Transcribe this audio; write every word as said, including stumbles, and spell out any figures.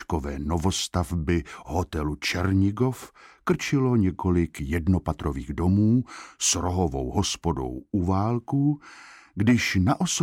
špičkové novostavby hotelu Černigov krčilo několik jednopatrových domů s rohovou hospodou u válku, když na